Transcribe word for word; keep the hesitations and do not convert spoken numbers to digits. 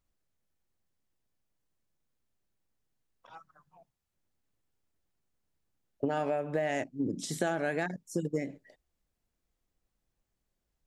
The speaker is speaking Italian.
No, vabbè, ci sta un ragazzo che